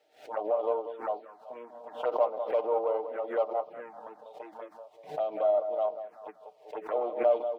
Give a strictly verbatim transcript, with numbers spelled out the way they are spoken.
you know, one of those, you know, circle on the schedule where, you know, you have an opportunity to see me. And, uh, you know, it's, it's always nice